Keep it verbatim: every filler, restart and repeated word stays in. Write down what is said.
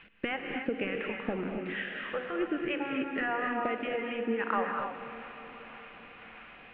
Besten zur Geltung kommen. Und so ist es eben ähm, bei dir im Leben ja auch.